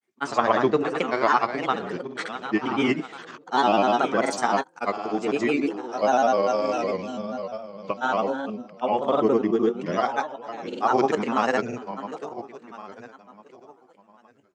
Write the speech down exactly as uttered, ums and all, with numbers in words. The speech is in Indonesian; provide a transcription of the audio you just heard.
Masalah itu mungkin aku jadi pada saat aku jadi tahun Oktober dua ribu dua puluh tiga aku terima